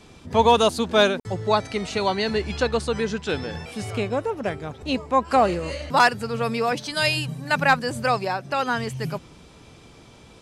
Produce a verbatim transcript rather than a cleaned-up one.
Pogoda super. Opłatkiem się łamiemy i czego sobie życzymy? Wszystkiego dobrego i pokoju. Bardzo dużo miłości, no i naprawdę zdrowia. To nam jest tylko